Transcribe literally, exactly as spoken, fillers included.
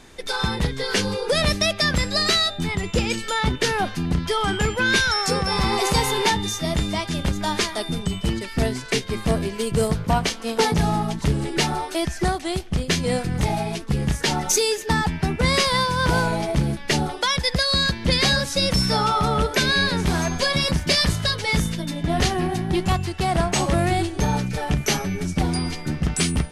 Illegal parking. But don't you know it's no big deal? Take it slow. She's not for real. But the new appeal, she's so much. But it's just a misdemeanor. You got to get over it.